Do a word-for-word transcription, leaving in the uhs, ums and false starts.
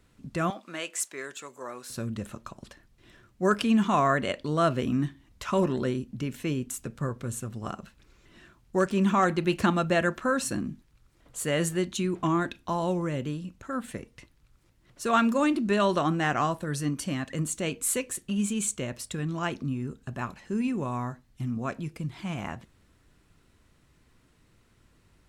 Don't make spiritual growth so difficult. Working hard at loving totally defeats the purpose of love. Working hard to become a better person says that you aren't already perfect. So I'm going to build on that author's intent and state six easy steps to enlighten you about who you are and what you can have.